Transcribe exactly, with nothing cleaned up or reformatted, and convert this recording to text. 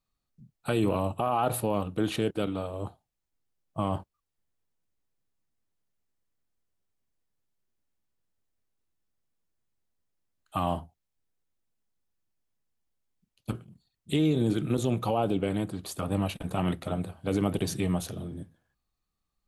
ايوه اه آه، عارفه اه البيل شيب ده اللي- اه. اه. طب ايه نظ- نظم قواعد البيانات اللي بتستخدمها عشان تعمل الكلام ده؟ لازم ادرس ايه مثلا؟